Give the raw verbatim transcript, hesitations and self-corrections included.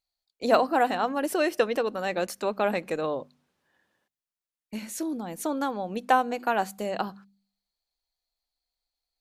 いや、わからへん。あんまりそういう人見たことないからちょっとわからへんけど。え、そうなんや。そんなもん見た目からして、あ、